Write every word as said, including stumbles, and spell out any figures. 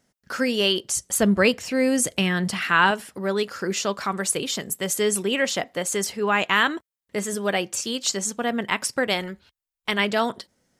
create some breakthroughs and to have really crucial conversations. This is leadership. This is who I am. This is what I teach. This is what I'm an expert in. And I don't